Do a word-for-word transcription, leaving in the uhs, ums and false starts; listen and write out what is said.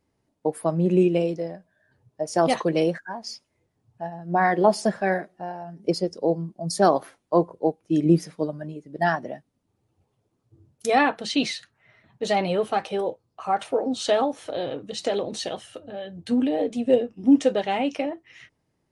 of familieleden, uh, zelfs ja. collega's. Uh, maar lastiger uh, is het om onszelf ook op die liefdevolle manier te benaderen. Ja, precies. We zijn heel vaak heel hard voor onszelf. Uh, we stellen onszelf uh, doelen die we moeten bereiken.